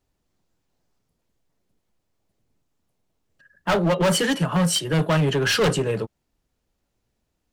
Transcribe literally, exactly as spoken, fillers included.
哎，我我其实挺好奇的，关于这个设计类的。